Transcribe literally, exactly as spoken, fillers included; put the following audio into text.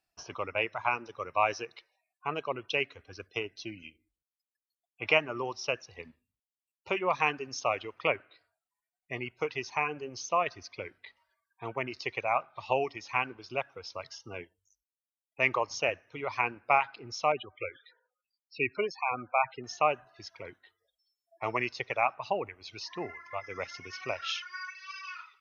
The God of Abraham, the God of Isaac, and the God of Jacob has appeared to you." Again the Lord said to him, "Put your hand inside your cloak." And he put his hand inside his cloak, and when he took it out, behold, his hand was leprous like snow. Then God said, "Put your hand back inside your cloak." So he put his hand back inside his cloak, and when he took it out, behold, it was restored like the rest of his flesh.